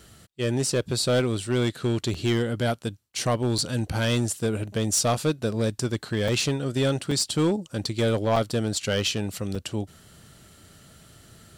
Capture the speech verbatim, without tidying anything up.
Yeah, in this episode, it was really cool to hear about the troubles and pains that had been suffered that led to the creation of the Untwist tool, and to get a live demonstration from the tool.